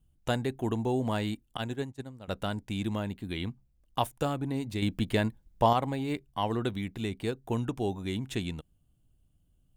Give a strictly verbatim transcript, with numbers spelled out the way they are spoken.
തന്റെ കുടുംബവുമായി അനുരഞ്ജനം നടത്താൻ തീരുമാനിക്കുകയും അഫ്താബിനെ ജയിപ്പിക്കാൻ പാർമയെ അവളുടെ വീട്ടിലേക്ക് കൊണ്ടുപോകുകയും ചെയ്യുന്നു.